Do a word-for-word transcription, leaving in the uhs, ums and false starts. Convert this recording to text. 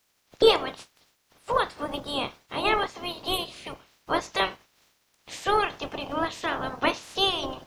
Девочки, вот вы где, а я вас везде ищу. Вас там шорты приглашала в бассейне.